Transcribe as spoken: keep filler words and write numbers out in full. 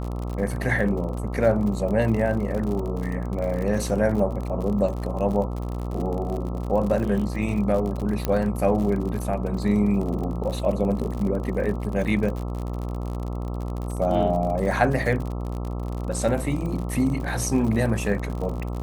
هي فكرة حلوة، فكرة من زمان يعني قالوا احنا يا سلام لو كانت عربيات بقى الكهرباء، وحوار بقى البنزين بقى وكل شوية نفول وندفع بنزين، وأسعار زي ما انت قلت دلوقتي بقت غريبة. امم فهي حل حلو، بس أنا في في حاسس إن ليها مشاكل برضه.